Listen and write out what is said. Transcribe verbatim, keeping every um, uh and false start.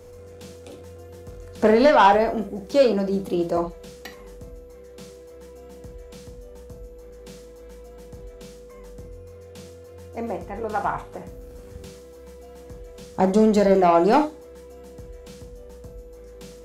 prelevare un cucchiaino di trito. E metterlo da parte. Aggiungere l'olio.